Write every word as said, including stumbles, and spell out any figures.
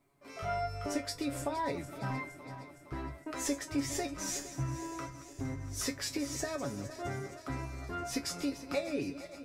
sixty-five, sixty-six, sixty-seven, sixty-eight.